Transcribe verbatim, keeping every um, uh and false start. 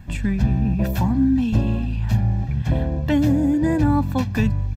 tree for me. Been an awful good